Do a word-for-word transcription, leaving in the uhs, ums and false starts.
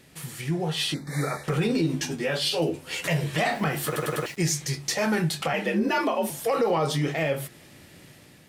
viewership you are bringing to their show. And that, my friend, is determined by the number of followers you have.